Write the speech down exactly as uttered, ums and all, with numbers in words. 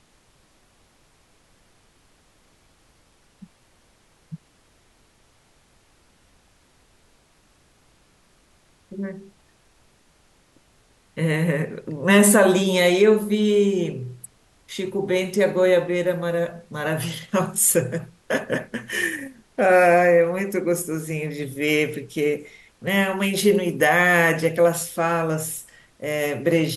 É, nessa linha aí eu vi Chico Bento e a Goiabeira Mara- Maravilhosa. Ah, é muito gostosinho de ver, porque, né, uma ingenuidade, aquelas falas é,